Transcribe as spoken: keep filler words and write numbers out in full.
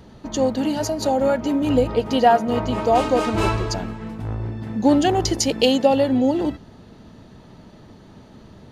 চৌধুরী হাসান সরওয়ার্দী মিলে একটি রাজনৈতিক দল গঠন করতে চান। গুঞ্জন উঠেছে এই দলের মূল